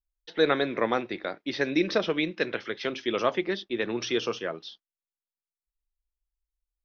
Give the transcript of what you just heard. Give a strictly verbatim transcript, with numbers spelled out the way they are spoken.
és plenament romàntica i s'endinsa sovint en reflexions filosòfiques i denúncies socials.